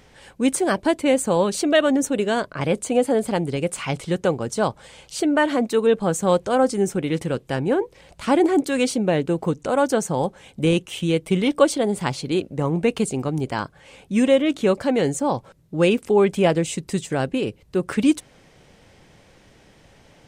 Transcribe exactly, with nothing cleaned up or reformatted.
위층 아파트에서 신발 벗는 소리가 아래층에 사는 사람들에게 잘 들렸던 거죠. 신발 한쪽을 벗어 떨어지는 소리를 들었다면 다른 한쪽의 신발도 곧 떨어져서 내 귀에 들릴 것이라는 사실이 명백해진 겁니다. 유래를 기억하면서 Wait for the other shoe to drop이 또 그리